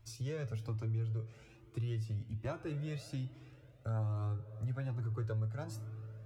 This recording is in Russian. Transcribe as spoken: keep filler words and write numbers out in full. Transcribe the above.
Это что-то между третьей и пятой версией. Непонятно, какой там экран.